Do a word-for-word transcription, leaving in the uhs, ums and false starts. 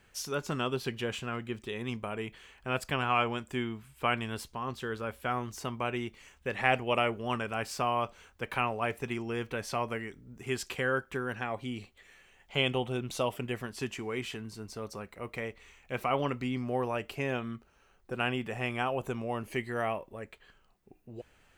So that's another suggestion I would give to anybody. And that's kind of how I went through finding a sponsor, is I found somebody that had what I wanted. I saw the kind of life that he lived. I saw the his character and how he handled himself in different situations. And so it's like, okay, if I want to be more like him, then I need to hang out with him more and figure out like